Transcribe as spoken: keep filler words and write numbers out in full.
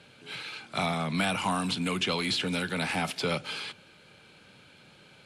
uh, Matt Harms and No Joe Eastern that are going to have to